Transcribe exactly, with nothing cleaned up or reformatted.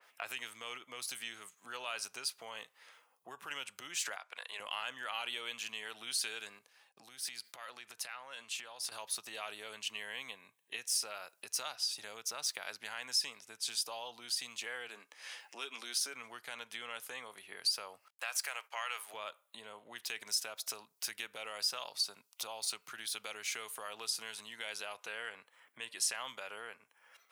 I think if mo- most of you have realized at this point, we're pretty much bootstrapping it. You know, I'm your audio engineer, Lucid, and Lucy's partly the talent, and she also helps with the audio engineering, and it's uh, it's us, you know, it's us guys behind the scenes. It's just all Lucy and Jared and Lit and Lucid, and we're kind of doing our thing over here. So that's kind of part of what, you know, we've taken the steps to to get better ourselves and to also produce a better show for our listeners and you guys out there and make it sound better. And